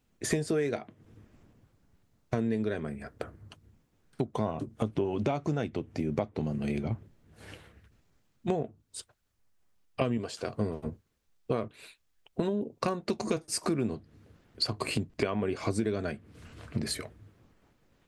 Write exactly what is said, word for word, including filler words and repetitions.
戦争映画さんねんぐらい前にやったとか、あとダークナイトっていうバットマンの映画もあ見ました。うん。だからこの監督が作るの作品ってあんまり外れがないんですよ。